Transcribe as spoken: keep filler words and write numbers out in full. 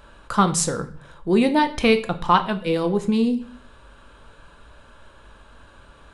Come, sir, will you not take a pot of ale with me?